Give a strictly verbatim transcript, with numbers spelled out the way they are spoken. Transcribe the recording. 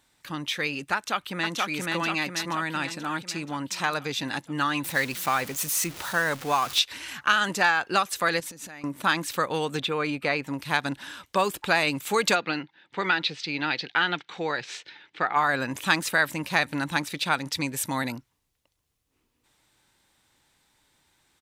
Country. That documentary, that document, is going out tomorrow night on R T one television at nine thirty-five. It's a superb watch. And uh, lots of our listeners saying thanks for all the joy you gave them, Kevin, both playing for Dublin, for Manchester United and, of course, for Ireland. Thanks for everything, Kevin, and thanks for chatting to me this morning.